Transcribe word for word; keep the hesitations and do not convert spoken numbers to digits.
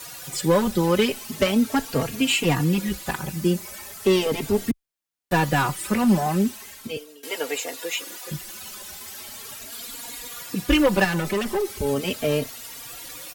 il suo autore ben quattordici anni più tardi e ripubblicata da Fromont nel millenovecentocinque. Il primo brano che la compone è